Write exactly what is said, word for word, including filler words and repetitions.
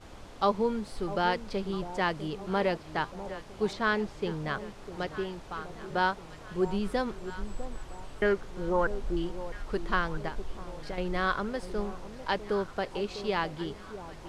ꯑꯍꯨꯝ ꯁꯨꯕ ꯆꯍꯤꯆꯥꯒꯤ ꯃꯔꯛꯇ ꯀꯨꯁꯥꯟꯁꯤꯡꯅ ꯃꯇꯦꯡ ꯄꯥꯡꯈꯤꯕ ꯕꯨꯙꯤꯖꯝ ꯁꯤꯜꯛ ꯔꯣꯗꯀꯤ ꯈꯨꯠꯊꯥꯡꯗ ꯆꯥꯏꯅꯥ ꯑꯃꯁꯨꯡ ꯑꯇꯣꯞꯄ ꯑꯦꯁꯤꯌꯥꯒꯤ